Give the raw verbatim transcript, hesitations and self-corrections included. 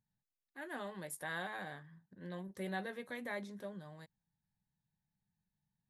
Ah, não, mas tá. Não tem nada a ver com a idade, então não. É.